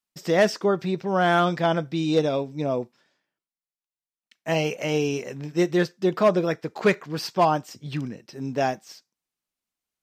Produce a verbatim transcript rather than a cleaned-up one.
to escort people around, kind of be, you know, you know, a a they're they're called the, like the quick response unit, and that's